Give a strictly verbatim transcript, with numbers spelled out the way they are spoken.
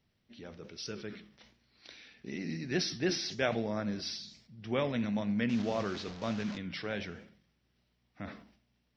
You have the Pacific. This, this Babylon is dwelling among many waters, abundant in treasure. Huh.